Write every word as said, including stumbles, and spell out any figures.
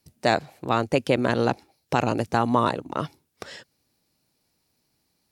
että vaan tekemällä parannetaan maailmaa.